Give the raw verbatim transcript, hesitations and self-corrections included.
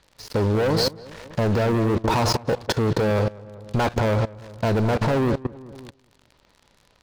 the walls, and then we will pass to the mapper, and the mapper will